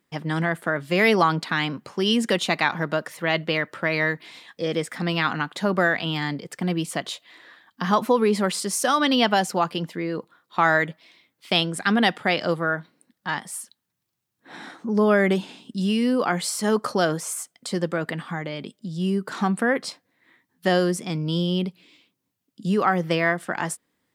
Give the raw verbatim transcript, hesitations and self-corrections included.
have known her for a very long time. Please go check out her book, Threadbare Prayer. It is coming out in October, and it's going to be such a helpful resource to so many of us walking through hard things. I'm going to pray over us. Lord, you are so close to the brokenhearted. You comfort those in need. You are there for us.